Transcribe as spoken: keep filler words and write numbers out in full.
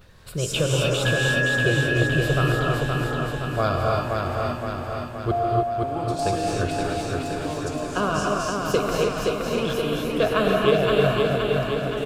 Nature of the piece of art. Wow, wow, wow, wow. What do you think? Ah, six, six, six, six, six,